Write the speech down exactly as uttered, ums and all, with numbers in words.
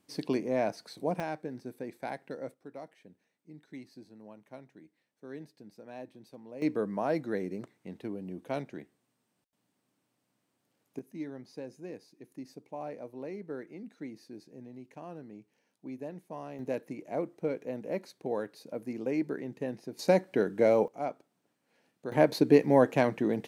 Basically asks, what happens if a factor of production increases in one country? For instance, imagine some labor migrating into a new country. The theorem says this: if the supply of labor increases in an economy, we then find that the output and exports of the labor-intensive sector go up. Perhaps a bit more counterintuitive.